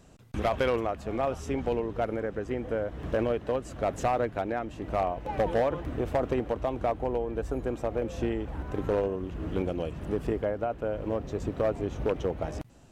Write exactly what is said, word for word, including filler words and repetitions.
Drapelul național, simbolul care ne reprezintă pe noi toți, ca țară, ca neam și ca popor. E foarte important ca acolo unde suntem să avem și tricolorul lângă noi, de fiecare dată, în orice situație și cu orice ocazie.